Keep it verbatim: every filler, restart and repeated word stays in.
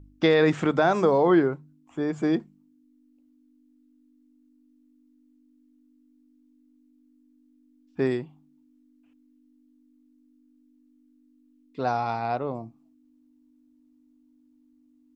Que disfrutando, obvio. Sí, sí. Sí, claro.